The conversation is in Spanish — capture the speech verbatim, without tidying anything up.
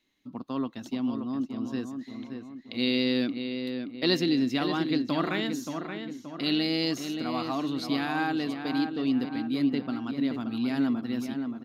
por todo lo que hacíamos, ¿no? Entonces, eh, eh, él es el licenciado Ángel Torres, él es trabajador social, es perito independiente para la materia familiar, la materia